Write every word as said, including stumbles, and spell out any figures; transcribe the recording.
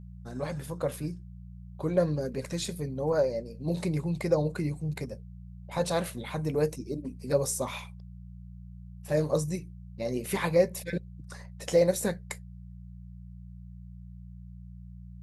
مع الواحد بيفكر فيه، كل ما بيكتشف ان هو يعني ممكن يكون كده وممكن يكون كده. محدش عارف لحد دلوقتي ايه الاجابه الصح. فاهم قصدي؟ يعني في حاجات فعلا تلاقي نفسك